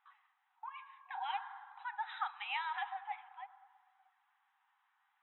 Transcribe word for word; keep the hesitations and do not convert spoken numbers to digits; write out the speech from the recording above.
แต่ว่าคนจะขำไหมอ่ะถ้าฉันใส่ชุด